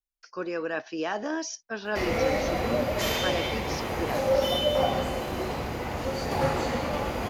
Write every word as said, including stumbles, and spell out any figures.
Les coreografiades es realitzen sovint per equips grans.